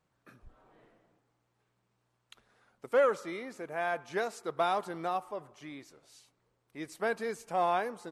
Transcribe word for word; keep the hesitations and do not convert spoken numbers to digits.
The Pharisees had had just about enough of Jesus. He had spent his time since